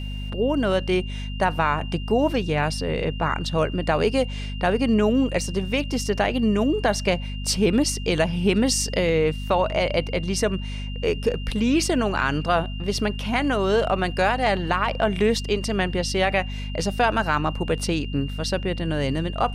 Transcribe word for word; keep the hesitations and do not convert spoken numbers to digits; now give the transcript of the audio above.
bruge noget af det, der var det gode ved jeres øh, barns hold, men der er jo ikke, der er jo ikke nogen, altså det vigtigste, der er ikke nogen, der skal tæmmes eller hæmmes øh, for at, at, at ligesom øh, please nogle andre. Hvis man kan noget, og man gør det af leg og lyst, indtil man bliver cirka, altså før man rammer puberteten, for så bliver det noget andet, men op